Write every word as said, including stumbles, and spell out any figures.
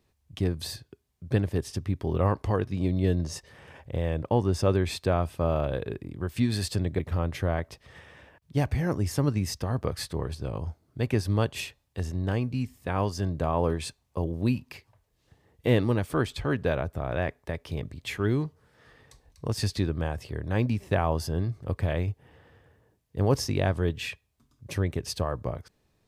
gives benefits to people that aren't part of the unions and all this other stuff, uh, refuses to negotiate a contract. Yeah, apparently some of these Starbucks stores, though, make as much as ninety thousand dollars a week. And when I first heard that, I thought, that that can't be true. Let's just do the math here. ninety thousand, okay. And what's the average drink at Starbucks?